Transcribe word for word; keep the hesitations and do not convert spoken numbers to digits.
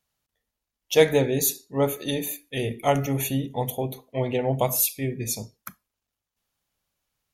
Jack Davis, Ruth Heath et Al Jaffee, entre autres, ont également participé au dessin.